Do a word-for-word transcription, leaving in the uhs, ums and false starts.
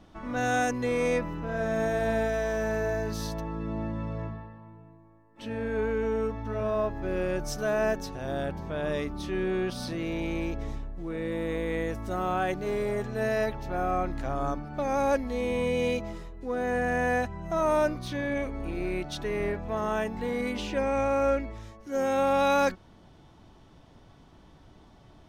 manifest. Two prophets that had faith to see, with thine elect found company, where unto each divinely shown the